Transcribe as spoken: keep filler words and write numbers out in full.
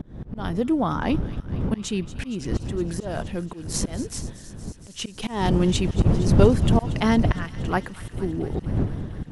Neither do I, when she pleases to exert her good sense, but she can when she pleases both talk and act like a fool.